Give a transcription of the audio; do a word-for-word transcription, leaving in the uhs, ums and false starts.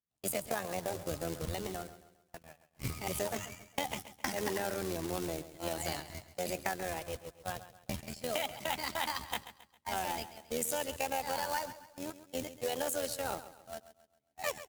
Dice Frank, don't go, don't go. Let me know. Let me know ruin your moment. Yes, there's a camera here. Sure. All right. You saw the camera, but why you, you were not so sure?